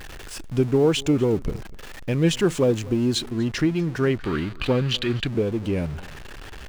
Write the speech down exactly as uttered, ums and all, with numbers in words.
The door stood open, and Mister Fledgeby's retreating drapery plunged into bed again.